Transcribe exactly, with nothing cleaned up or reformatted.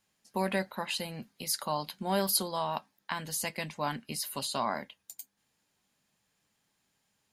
The border crossing is called Moillesulaz and the second one is Fossard.